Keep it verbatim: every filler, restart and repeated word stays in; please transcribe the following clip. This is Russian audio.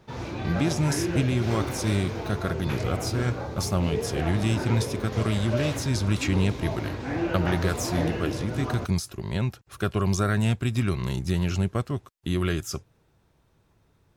Бизнес или его акции как организация, основной целью деятельности которой является извлечение прибыли. Облигации и депозиты как инструмент, в котором заранее определенный денежный поток является